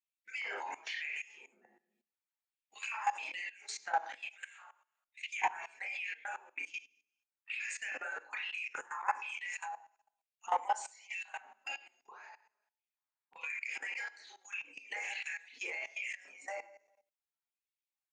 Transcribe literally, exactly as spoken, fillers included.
ميلانجين ومن المستقيم يعمل به حسب كل من عملها أمصها أبوها وكان يطلب الإله في أيام ذلك